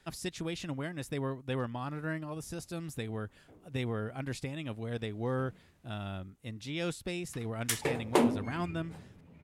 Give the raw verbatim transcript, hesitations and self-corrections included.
of situation awareness. They were they were monitoring all the systems. They were they were understanding of where they were um, in geospace. They were understanding what was around them.